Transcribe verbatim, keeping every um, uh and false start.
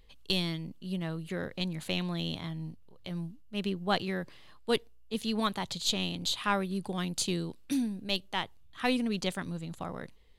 in, you know, your in your family, and and maybe what you're what if you want that to change, how are you going to make that how are you going to be different moving forward?